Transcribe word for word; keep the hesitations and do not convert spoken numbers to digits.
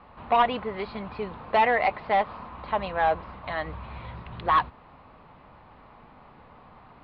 body position to better access tummy rubs and lap